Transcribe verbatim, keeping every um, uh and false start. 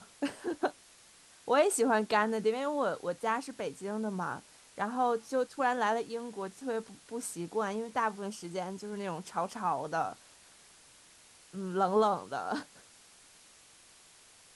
我也喜欢干的，因为我我家是北京的嘛，然后就突然来了英国，特别不不习惯，因为大部分时间就是那种潮潮的，嗯，冷冷的。